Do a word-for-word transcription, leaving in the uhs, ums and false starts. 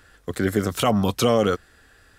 Och det finns en framåtrörelse.